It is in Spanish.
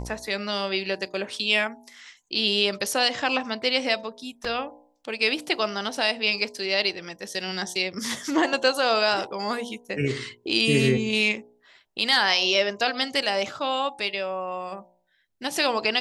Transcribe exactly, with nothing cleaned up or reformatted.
está estudiando bibliotecología y empezó a dejar las materias de a poquito, porque viste cuando no sabes bien qué estudiar y te metes en una así de manotazo abogado, como dijiste. Sí, y, sí, sí. y nada, y eventualmente la dejó, pero no sé, como que no